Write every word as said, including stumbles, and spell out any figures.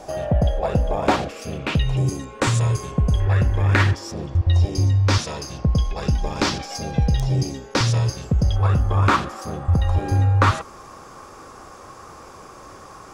White line from cool side. White line from cool side. White line from cool side. White line from cool.